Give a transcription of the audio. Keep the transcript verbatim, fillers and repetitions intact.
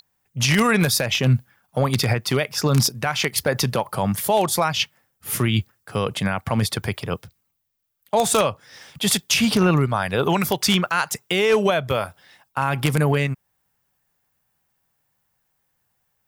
During the session, I want you to head to excellence-expected.com forward slash free coaching. And I promise to pick it up. Also, just a cheeky little reminder that the wonderful team at Aweber are giving away